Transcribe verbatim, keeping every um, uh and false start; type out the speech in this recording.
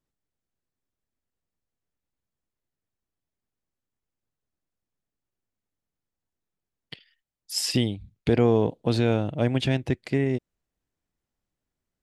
Sí, pero, o sea, hay mucha gente que